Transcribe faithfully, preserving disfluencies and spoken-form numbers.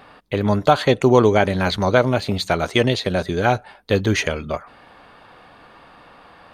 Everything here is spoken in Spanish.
El montaje tuvo lugar en las modernas instalaciones en la ciudad de Düsseldorf.